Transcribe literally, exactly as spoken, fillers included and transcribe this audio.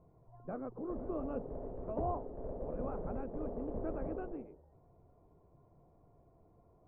だが殺すのはなし。そう、俺は話をしに来ただけだぜ。